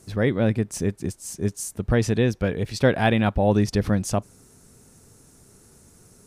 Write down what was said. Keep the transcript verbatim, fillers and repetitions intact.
right? Like it's it's it's it's the price it is. But if you start adding up all these different sup